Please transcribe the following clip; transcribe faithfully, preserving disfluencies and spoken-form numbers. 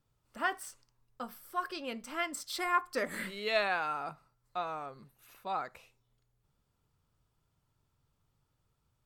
That's a fucking intense chapter. Yeah. Um, fuck.